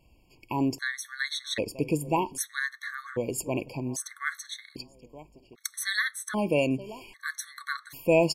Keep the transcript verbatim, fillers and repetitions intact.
and those relationships, because that's where the power is when it comes to gratitude. So let's dive in and talk about the first